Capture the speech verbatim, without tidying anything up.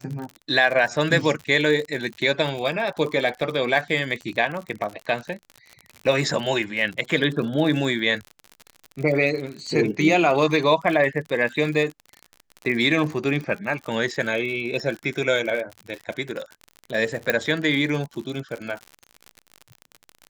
La razón de por qué lo, el quedó tan buena es porque el actor de doblaje mexicano, que en paz descanse, lo hizo muy bien. Es que lo hizo muy, muy bien. De- de- sentía Sí, la voz de Gohan, la desesperación de, de vivir en un futuro infernal, como dicen ahí, es el título de la- del capítulo. La desesperación de vivir en un futuro infernal.